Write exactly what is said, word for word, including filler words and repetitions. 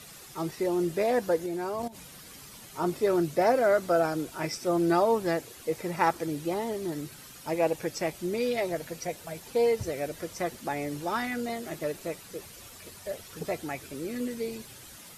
I'm feeling bad, but you know, I'm feeling better, but I'm, I still know that it could happen again, and I got to protect me, I got to protect my kids, I got to protect my environment, I got to protect, protect my community,